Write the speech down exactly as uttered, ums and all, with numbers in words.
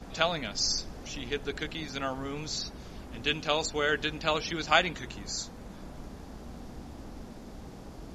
telling us. She hid the cookies in our rooms and didn't tell us where, didn't tell us she was hiding cookies.